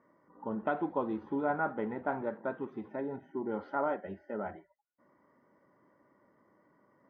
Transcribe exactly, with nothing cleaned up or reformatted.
Kontatuko dizudana benetan gertatu zitzaien zure osaba eta izebari.